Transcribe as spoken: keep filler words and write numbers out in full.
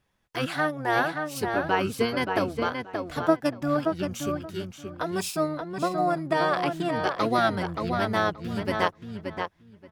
ꯑꯩꯍꯥꯛꯅ ꯁꯨꯄꯔꯚꯥꯏꯖꯔꯅ ꯇꯧꯕ ꯊꯕꯛ ꯑꯗꯨ ꯌꯦꯡꯁꯤꯟꯈꯤ ꯑꯃꯁꯨꯡ ꯃꯉꯣꯟꯗ ꯑꯍꯦꯟꯕ ꯑꯋꯥꯃꯟꯒꯤ ꯃꯅꯥ ꯄꯤꯕꯗ